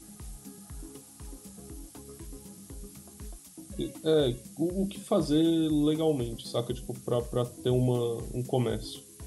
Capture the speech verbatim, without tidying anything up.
É, o, o que fazer legalmente, saca? Tipo, pra, pra ter uma, um comércio.